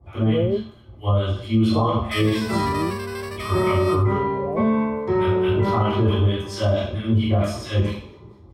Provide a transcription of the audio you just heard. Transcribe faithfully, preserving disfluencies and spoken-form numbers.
happening was he was on pace for at the time that it set, and he got sick.